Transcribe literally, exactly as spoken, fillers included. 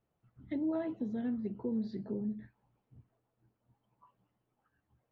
Anwa ay teẓram deg umezgun?